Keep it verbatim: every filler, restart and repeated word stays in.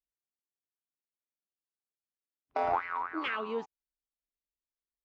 Now you